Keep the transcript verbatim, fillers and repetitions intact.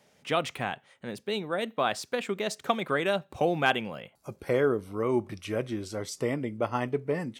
Judge Cat, and it's being read by special guest comic reader Paul Mattingly. A pair of robed judges are standing behind a bench.